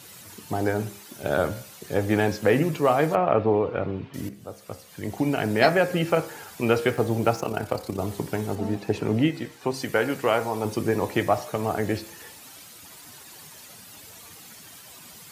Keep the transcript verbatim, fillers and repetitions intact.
meine, äh, wir nennen es Value Driver, also ähm, die, was, was für den Kunden einen Mehrwert liefert und dass wir versuchen, das dann einfach zusammenzubringen, also die Technologie die, plus die Value Driver und dann zu sehen, okay, was können wir eigentlich